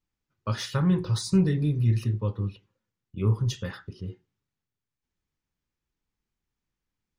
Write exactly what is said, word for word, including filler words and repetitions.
Багш ламын тоссон дэнгийн гэрлийг бодвол юухан ч байх билээ.